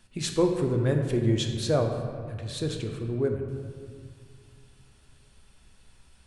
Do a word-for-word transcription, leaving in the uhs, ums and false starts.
He spoke for the men figures himself and his sister for the women.